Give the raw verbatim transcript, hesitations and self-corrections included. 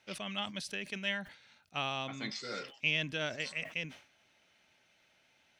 if I'm not mistaken. There, um, I think so. And uh, and